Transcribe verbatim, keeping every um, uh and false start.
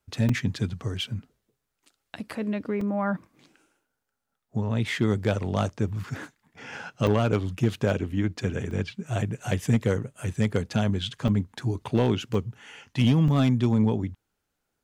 attention to the person. I couldn't agree more. Well, I sure got a lot of a lot of gift out of you today. That's I I think our I think our time is coming to a close. But do you mind doing what we